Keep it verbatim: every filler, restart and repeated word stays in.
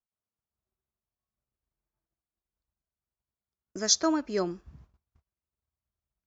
за что мы пьем